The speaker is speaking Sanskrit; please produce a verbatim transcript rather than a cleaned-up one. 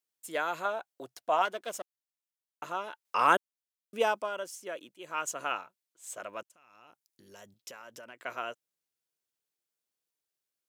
अस्याः उत्पादकसंस्थायाः आन्लैन्व्यापारस्य इतिहासः सर्वथा लज्जाजनकः अस्ति।